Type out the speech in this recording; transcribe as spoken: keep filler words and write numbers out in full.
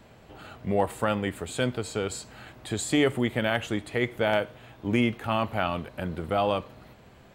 more friendly for synthesis, to see if we can actually take that lead compound and develop